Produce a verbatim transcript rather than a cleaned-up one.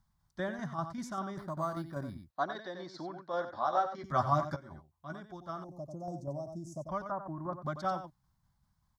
તેણે હાથી સામે સવારી કરી અને તેની સૂંઢ પર ભાલાથી પ્રહાર કર્યો અને પોતાનો કચડાઈ જવાથી સફળતાપૂર્વક બચાવ